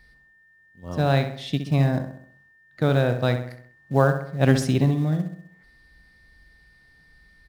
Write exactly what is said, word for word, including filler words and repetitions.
Wow. So like she can't go to like work at her seat anymore.